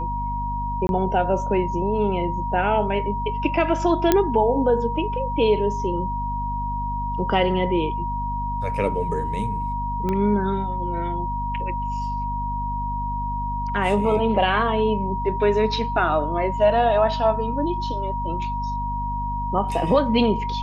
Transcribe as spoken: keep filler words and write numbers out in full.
e montava as coisinhas e tal, mas ele ficava soltando bombas o tempo inteiro, assim, o carinha dele. Será que era Bomberman? Não, não. Putz. Ah, eu Sim. vou lembrar e depois eu te falo, mas era, eu achava bem bonitinho, assim. Nossa, Rosinski.